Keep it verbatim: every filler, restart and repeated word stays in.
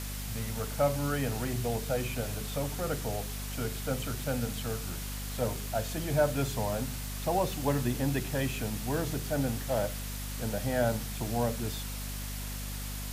the recovery and rehabilitation that's so critical to extensor tendon surgery. So I see you have this on. Tell us what are the indications, where's the tendon cut in the hand to warrant this